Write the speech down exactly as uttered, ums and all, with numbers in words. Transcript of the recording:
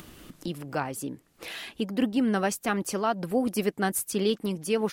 и в Газе. И к другим новостям. Тела двух девятнадцатилетних девушек